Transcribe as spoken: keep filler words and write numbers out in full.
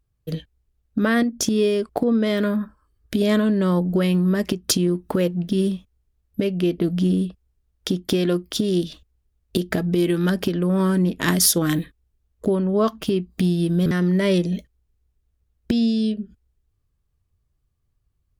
Man tye kumeno pien onongo gweng ma kitiyo kwedgi me gedogi kikelo ki i kabedo ma kilwongo ni Aswan kun woto ki i pii nam Nile. Pii